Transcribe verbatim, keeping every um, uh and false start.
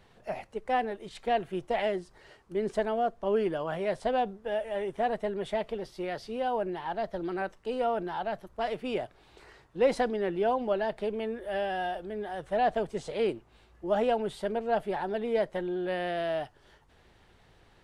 احتكان الإشكال في تعز من سنوات طويلة، وهي سبب إثارة المشاكل السياسية والنعرات المناطقية والنعرات الطائفية، ليس من اليوم ولكن من من ثلاثة وتسعين، وهي مستمرة في عملية